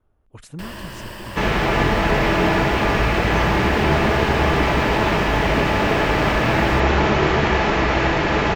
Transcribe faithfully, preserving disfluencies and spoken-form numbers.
What's the matter, sir?